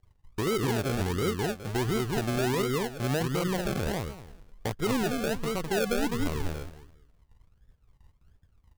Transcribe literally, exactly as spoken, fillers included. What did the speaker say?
বহু খেলুৱৈয়ে নিমন্ত্ৰণ নকৰে।